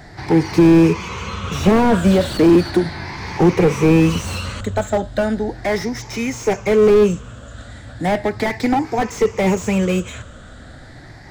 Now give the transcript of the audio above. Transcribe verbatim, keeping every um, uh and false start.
porque já havia feito outra vez. O que está faltando é justiça, é lei, né? Porque aqui não pode ser terra sem lei.